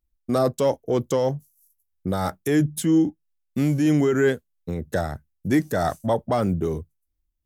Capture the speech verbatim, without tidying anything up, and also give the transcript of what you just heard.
na-atọ ụtọ na etu ndị nwere nkà dịka Kpakpando